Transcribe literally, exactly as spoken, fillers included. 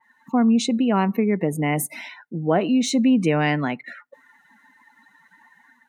you should be on for your business, what you should be doing, like